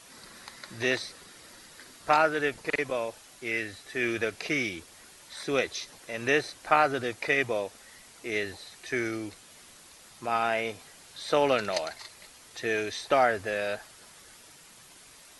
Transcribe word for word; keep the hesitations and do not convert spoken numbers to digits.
This positive cable is to the key switch, and this positive cable is to my solenoid to start the